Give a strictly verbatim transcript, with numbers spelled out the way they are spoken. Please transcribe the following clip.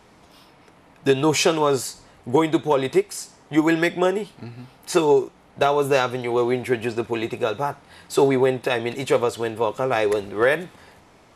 the notion was go into politics, you will make money. Mm-hmm. So that was the avenue where we introduced the political path. So we went, I mean, each of us went vocal. I went red,